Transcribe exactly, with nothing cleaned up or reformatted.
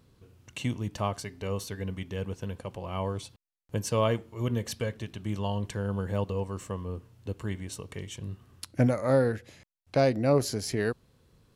acutely toxic dose, they're going to be dead within a couple hours. And so I wouldn't expect it to be long-term or held over from a, the previous location. And our diagnosis here,